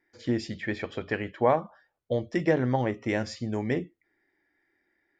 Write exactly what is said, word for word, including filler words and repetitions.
situés sur ce territoire ont également été ainsi nommés